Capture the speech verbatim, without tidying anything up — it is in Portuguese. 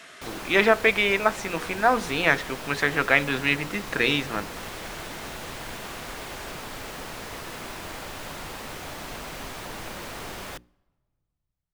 E eu já peguei ele assim no finalzinho. Acho que eu comecei a jogar em dois mil e vinte e três, mano.